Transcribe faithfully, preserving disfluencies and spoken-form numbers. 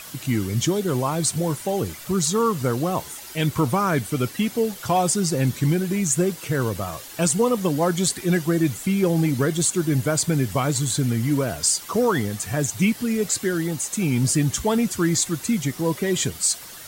you enjoy their lives more fully, preserve their wealth, and provide for the people, causes, and communities they care about. As one of the largest integrated fee-only registered investment advisors in the U S, Corient has deeply experienced teams in twenty-three strategic locations.